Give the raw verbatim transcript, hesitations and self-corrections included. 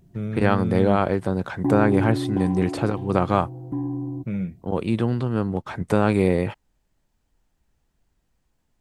그냥 음, 내가 일단은 간단하게 할 수 있는 일 찾아보다가 음, 어, 이 정도면 뭐 간단하게